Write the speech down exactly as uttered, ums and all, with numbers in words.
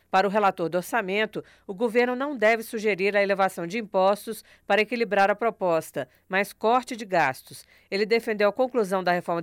Para o relator do orçamento, o governo não deve sugerir a elevação de impostos para equilibrar a proposta, mas corte de gastos. Ele defendeu a conclusão da reforma